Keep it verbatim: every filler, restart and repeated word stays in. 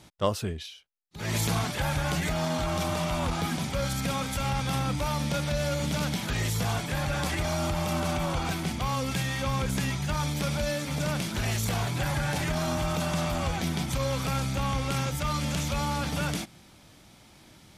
Das ist